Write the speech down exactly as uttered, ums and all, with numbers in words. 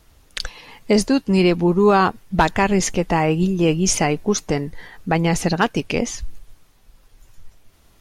Ez dut nire burua bakarrizketa egile gisa ikusten, baina zergatik ez?